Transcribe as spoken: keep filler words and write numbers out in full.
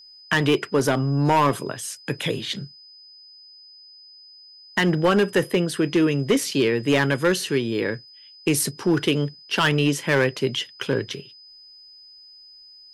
and it was a marvelous occasion. And one of the things we're doing this year, the anniversary year, is supporting Chinese heritage clergy.